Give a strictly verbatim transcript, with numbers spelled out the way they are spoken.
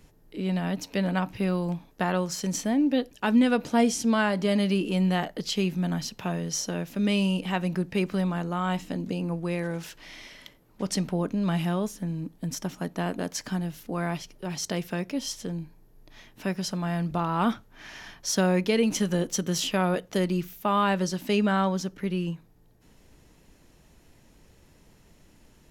you know, it's been an uphill battle since then, but I've never placed my identity in that achievement, I suppose. So for me, having good people in my life and being aware of what's important, my health and, and stuff like that, that's kind of where I, I stay focused and focus on my own bar. So getting to the to the show at thirty-five as a female was a pretty